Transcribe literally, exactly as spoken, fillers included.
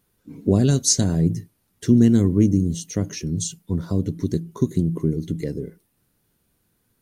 While outside, two men are reading instructions on how to put a cooking grill together.